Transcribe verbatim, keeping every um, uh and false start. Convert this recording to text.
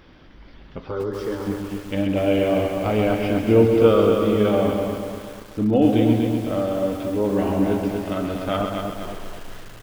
a private channel. And I, uh, I actually built uh, the, uh, the molding uh, to go around it on the top.